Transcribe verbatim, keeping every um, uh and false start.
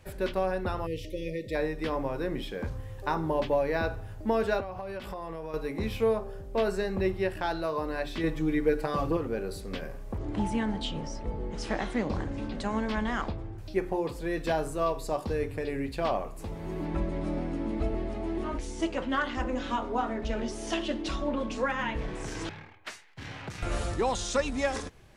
افتتاح نمایشگاه جدیدی آماده میشه، اما باید ماجراهای خانوادگیش رو با زندگی خلاقانه‌اش یه جوری به تعادل برسونه. Easy on the cheese. It's for everyone. You don't want to run out. یه پورتری جذاب ساخته کلی ریچارد. I'm sick of not having hot water, Joe. It's such a total drag. Your savior